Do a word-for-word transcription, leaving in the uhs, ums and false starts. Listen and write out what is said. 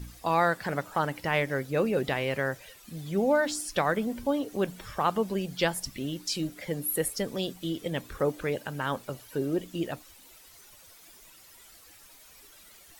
are kind of a chronic dieter, yo-yo dieter, your starting point would probably just be to consistently eat an appropriate amount of food, eat a